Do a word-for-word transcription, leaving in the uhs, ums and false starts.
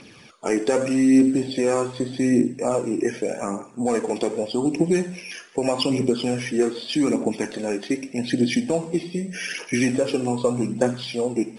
à établir P C A, C C A et F R A. Moi, les contacts vont se retrouver. Formation du personnel fidèle sur la compétence énergétique, ainsi de suite. Donc ici, je détache un ensemble d'actions, de